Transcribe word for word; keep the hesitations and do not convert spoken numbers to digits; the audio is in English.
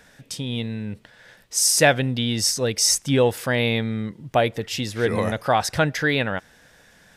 teen seventies like steel frame bike that she's ridden sure. across country and around.